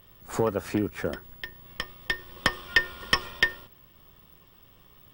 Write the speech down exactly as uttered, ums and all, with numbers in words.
for the future.